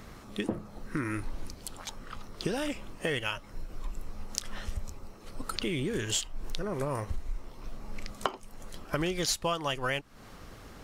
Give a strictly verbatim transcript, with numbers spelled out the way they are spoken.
Do, hmm. Do they? Maybe not. What could you use? I don't know. I mean, you could spawn like random